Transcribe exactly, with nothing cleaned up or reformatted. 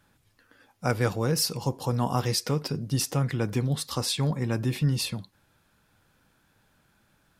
Averroès, reprenant Aristote, distingue la démonstration et la définition.